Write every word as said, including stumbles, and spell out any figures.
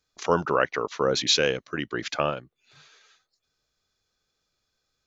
firm director for, as you say, a pretty brief time.